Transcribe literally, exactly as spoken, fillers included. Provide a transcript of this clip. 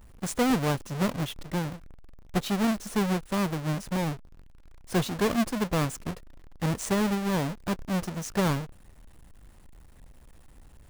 The stable-wife did not wish to go, but she wanted to see her father once more, so she got into the basket, and it sailed away up into the sky.